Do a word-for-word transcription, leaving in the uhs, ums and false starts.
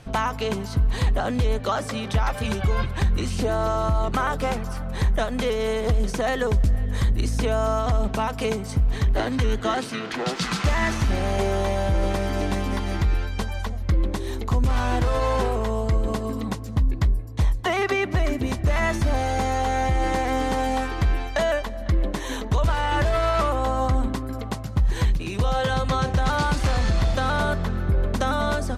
Package, done they cause see traffic. This your market, done they sell. This your package, done they cause see traffic. That's it. Come on, oh. Baby, baby, that's it. Eh. Come on, oh. You all on my dancer, dancer, dancer.